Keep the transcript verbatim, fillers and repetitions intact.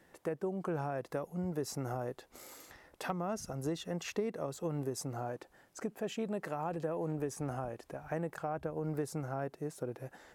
der Dunkelheit, der Unwissenheit. Tamas an sich entsteht aus Unwissenheit. Es gibt verschiedene Grade der Unwissenheit. Der eine Grad der Unwissenheit ist, oder der